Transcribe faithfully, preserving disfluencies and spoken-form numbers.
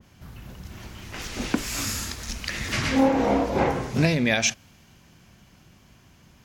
Nehémiáš